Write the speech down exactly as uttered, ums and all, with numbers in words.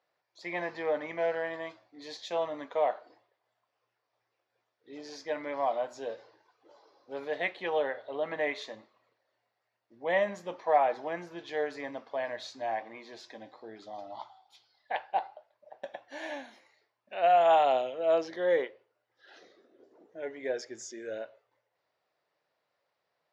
Is he gonna do an emote or anything? He's just chilling in the car. He's just gonna move on. That's it. The vehicular elimination wins the prize, wins the jersey and the planner snack, and he's just gonna cruise on off. Ah, that was great. I hope you guys could see that.